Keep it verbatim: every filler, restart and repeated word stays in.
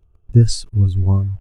This was one